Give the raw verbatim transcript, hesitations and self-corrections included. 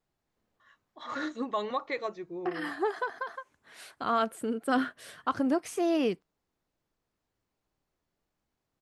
막막해가지고. 아, 진짜. 아, 근데 혹시